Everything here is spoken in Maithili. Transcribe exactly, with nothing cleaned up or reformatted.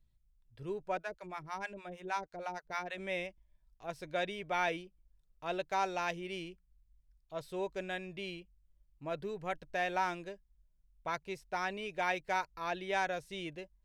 ध्रुपदक महान महिला कलाकारमे असगरी बाइ, अलका लाहिरी, अशोक नण्डी, मधु भट्ट तैलाङ्ग, पाकिस्तानी गायिका आलिया रशीद।